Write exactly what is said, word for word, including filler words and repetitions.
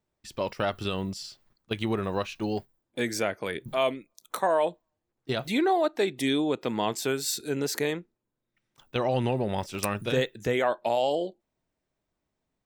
spell trap zones like you would in a rush duel. Exactly. Um, Carl. Yeah. Do you know what they do with the monsters in this game? They're all normal monsters, aren't they? They, they are all